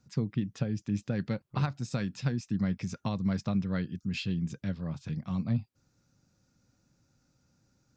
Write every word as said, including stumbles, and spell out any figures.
talking toasties today, but I have to say toasty makers are the most underrated machines ever, I think, aren't they?